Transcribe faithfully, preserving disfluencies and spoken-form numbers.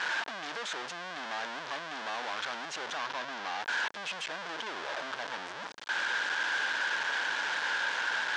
你的手机密码、银行密码、网上一切账号密码，必须全部对我公开透明。